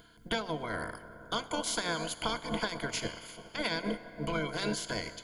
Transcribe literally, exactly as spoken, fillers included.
Delaware, Uncle Sam's Pocket Handkerchief, and Blue Hen State.